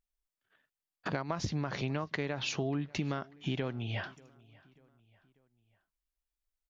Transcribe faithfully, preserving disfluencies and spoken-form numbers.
Jamás imaginó que era su última ironía.